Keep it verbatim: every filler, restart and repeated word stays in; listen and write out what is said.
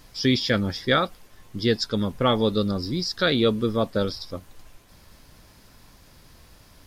przyjścia na świat, dziecko ma prawo do nazwiska i obywatelstwa.